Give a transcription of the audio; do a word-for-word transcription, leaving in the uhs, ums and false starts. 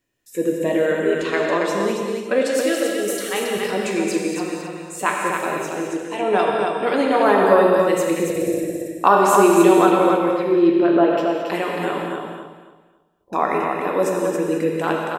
for the better of the entire world or something. But it just feels like these tiny countries are becoming sacrificed. I don't know. I don't really know where I'm going with this because obviously we don't want World War Three, but like, like I don't know. Sorry, that wasn't a really good thought.